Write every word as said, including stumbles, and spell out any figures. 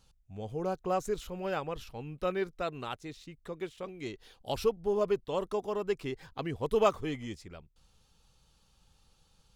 মহড়া ক্লাসের সময় আমার সন্তানের তার নাচের শিক্ষকের সঙ্গে অসভ্যভাবে তর্ক করা দেখে আমি হতবাক হয়ে গিয়েছিলাম!